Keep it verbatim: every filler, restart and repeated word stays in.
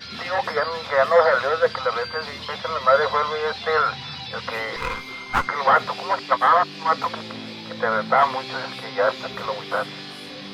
Digo que ya, que ya no salió desde que le rete y me la madre fue el güey este, el, el que, aquel vato, ¿cómo se llamaba? Un vato que, que, que te retaba mucho, es que ya hasta que lo gustaste.